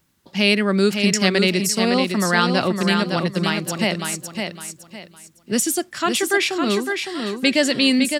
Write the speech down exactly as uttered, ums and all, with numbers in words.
Pay to remove Pay contaminated to remove soil contaminated from around the opening around of one of the mine's pits. pits. This is a controversial, this is a controversial move, move because it means because